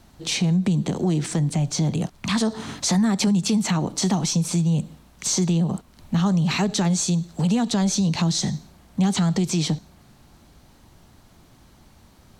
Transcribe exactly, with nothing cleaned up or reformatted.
权柄的位分在这里。他说：神啊，求你鉴察我，知道我心思念试炼我，然后你还要专心，我一定要专心依靠神。你要常常对自己说，